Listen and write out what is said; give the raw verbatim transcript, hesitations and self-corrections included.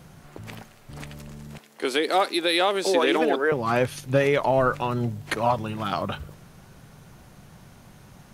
Because they, uh, they obviously oh, they don't. Even in real life, they are ungodly loud.